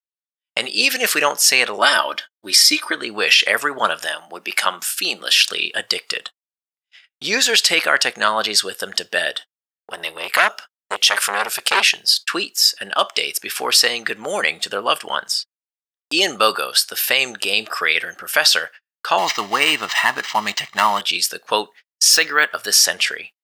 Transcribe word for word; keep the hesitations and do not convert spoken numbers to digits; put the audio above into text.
And even if we don't say it aloud, we secretly wish every one of them would become fiendishly addicted. Users take our technologies with them to bed. When they wake up, they check for notifications, tweets, and updates before saying good morning to their loved ones. Ian Bogost, the famed game creator and professor, calls the wave of habit-forming technologies the, quote, cigarette of this century,